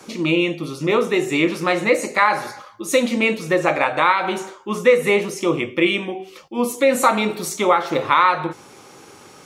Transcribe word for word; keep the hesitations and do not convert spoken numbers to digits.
sentimentos, os meus desejos, mas nesse caso, os sentimentos desagradáveis, os desejos que eu reprimo, os pensamentos que eu acho errado.